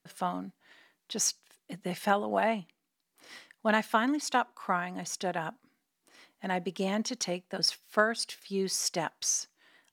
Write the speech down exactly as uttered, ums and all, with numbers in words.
the phone. Just, they fell away. When I finally stopped crying, I stood up and I began to take those first few steps